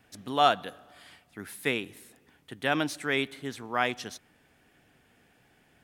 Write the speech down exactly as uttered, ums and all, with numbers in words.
blood through faith to demonstrate his righteousness.